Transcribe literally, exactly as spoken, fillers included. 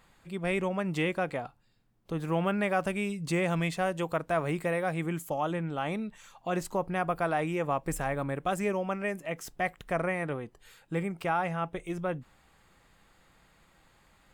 कि भाई रोमन जे का क्या, तो रोमन ने कहा था कि जे हमेशा जो करता है वही करेगा, he will fall in line, और इसको अपने आप अकल आएगी, ये वापस आएगा मेरे पास। ये रोमन रेंज एक्सपेक्ट कर रहे हैं रोहित, लेकिन क्या यहाँ पे इस बार